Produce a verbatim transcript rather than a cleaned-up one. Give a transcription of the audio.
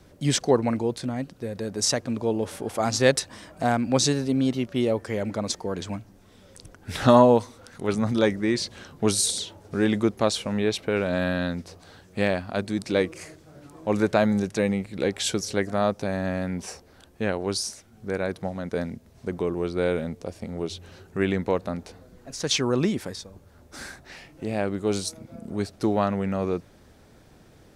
You scored one goal tonight, the the, the second goal of, of A Z. Um, was it immediately, okay, I'm gonna score this one? No, it was not like this. It was a really good pass from Jesper, and yeah, I do it like all the time in the training, like shoots like that, and yeah, it was the right moment, and the goal was there, and I think it was really important. And such a relief, I saw. Yeah, because with two one we know that